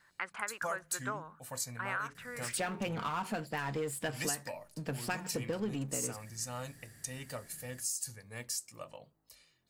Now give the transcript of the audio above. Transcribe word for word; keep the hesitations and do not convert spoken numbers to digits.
As Tabby closed the door, I asked her if jumping off of that is the flex the flexibility that is sound design and take our effects to the next level.